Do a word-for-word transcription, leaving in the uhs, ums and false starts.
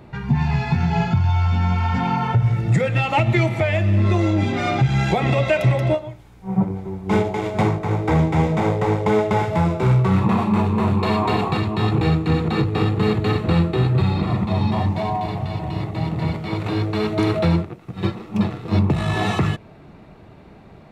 Yo en nada te ofendo cuando te propongo.